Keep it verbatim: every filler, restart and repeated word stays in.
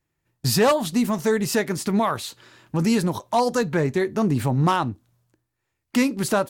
Zelfs die van thirty seconds to Mars, want die is nog altijd beter dan die van Maan. Kink bestaat